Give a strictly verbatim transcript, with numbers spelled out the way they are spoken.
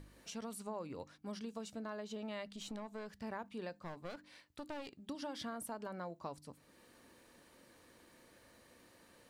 rozwoju, możliwość wynalezienia jakichś nowych terapii lekowych, tutaj duża szansa dla naukowców.